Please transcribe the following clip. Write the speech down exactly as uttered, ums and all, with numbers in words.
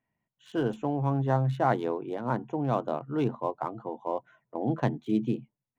是松花江下游沿岸重要的内河港口和农垦基地。